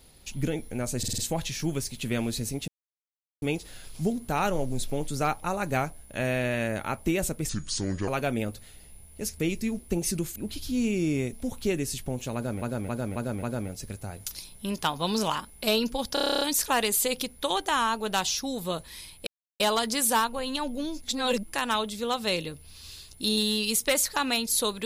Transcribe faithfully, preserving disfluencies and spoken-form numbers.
nessas fortes chuvas que tivemos recentemente, voltaram alguns pontos a alagar, é, a ter essa percepção de alagamento. Respeito e tem sido o que que por que desses pontos de alagamento, alagamento, alagamento, alagamento, secretário? Então, vamos lá. É importante esclarecer que toda a água da chuva ela deságua em algum canal de Vila Velha. E especificamente sobre